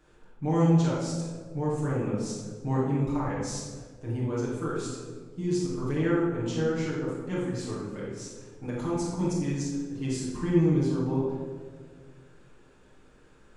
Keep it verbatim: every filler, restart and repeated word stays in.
More unjust, more friendless, more impious than he was at first, he is the purveyor and cherisher of every sort of vice, and the consequence is that he is supremely miserable